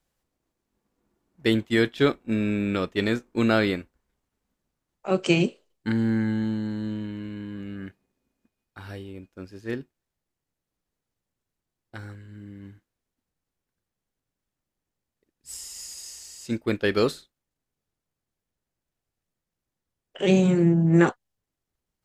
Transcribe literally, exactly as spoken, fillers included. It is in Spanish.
Veintiocho, no tienes una bien. Ok. Mm, ay, entonces él. am, cincuenta y dos. Eh, no.